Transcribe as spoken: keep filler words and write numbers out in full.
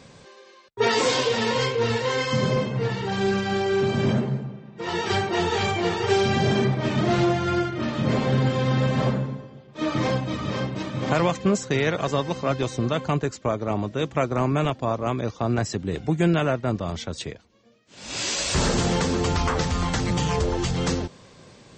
Hər vaxtınız xeyir, Azadlıq Radiosunda Kontekst proqramıdır. Proqramı mən aparıram Elxan Nəsibli. Bugün nələrdən danışacağıq?